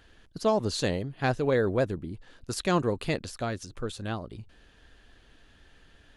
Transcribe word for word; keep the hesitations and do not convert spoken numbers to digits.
It's all the same, Hathaway or Weatherby. The scoundrel can't disguise his personality.